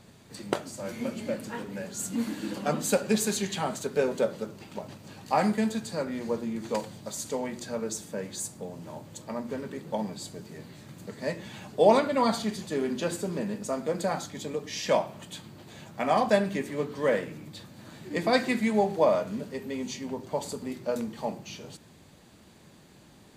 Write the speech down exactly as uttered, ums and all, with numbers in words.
That side much better than this. Um, so this is your chance to build up the one. I'm going to tell you whether you've got a storyteller's face or not, and I'm going to be honest with you. Okay? All I'm going to ask you to do in just a minute is I'm going to ask you to look shocked, and I'll then give you a grade. If I give you a one, it means you were possibly unconscious.